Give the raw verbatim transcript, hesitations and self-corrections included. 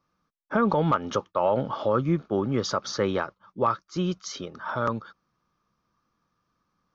香港民族黨可於本月十四日或之前向